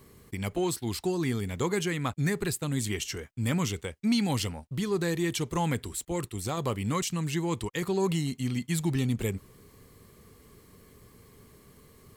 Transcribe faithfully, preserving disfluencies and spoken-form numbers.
Na poslu, u školi ili na događajima neprestano izvješćuje. Ne možete? Mi možemo. Bilo da je riječ o prometu, sportu, zabavi, noćnom životu, ekologiji ili izgubljenim predmetima.